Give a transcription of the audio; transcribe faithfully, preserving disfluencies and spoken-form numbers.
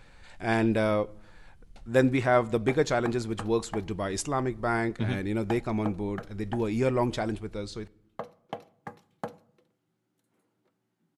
And uh, then we have the bigger challenges, which works with Dubai Islamic Bank, mm-hmm. and you know they come on board and they do a year-long challenge with us. So it